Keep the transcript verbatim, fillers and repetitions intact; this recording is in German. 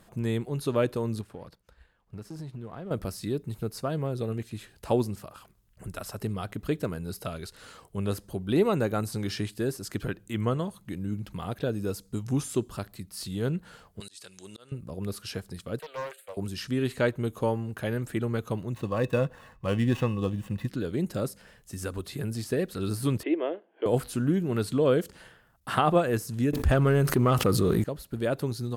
abnehmen und so weiter und so fort. Und das ist nicht nur einmal passiert, nicht nur zweimal, sondern wirklich tausendfach. Und das hat den Markt geprägt am Ende des Tages. Und das Problem an der ganzen Geschichte ist, es gibt halt immer noch genügend Makler, die das bewusst so praktizieren und sich dann wundern, warum das Geschäft nicht weiterläuft, warum sie Schwierigkeiten bekommen, keine Empfehlung mehr kommen und so weiter. Weil, wie wir schon, oder wie du es im Titel erwähnt hast, sie sabotieren sich selbst. Also das ist so ein Thema, hör auf zu lügen und es läuft. Aber es wird permanent gemacht. Also ich glaube, Bewertungen sind noch